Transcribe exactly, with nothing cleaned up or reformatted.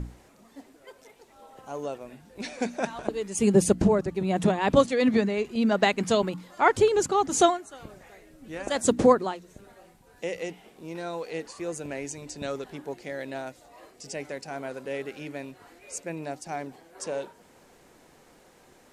I love them. Also good to see the support they're giving out to. I posted your interview and they emailed back and told me our team is called the so and so. Yeah. What's that support like? It, it, you know, it feels amazing to know that people care enough to take their time out of the day to even spend enough time to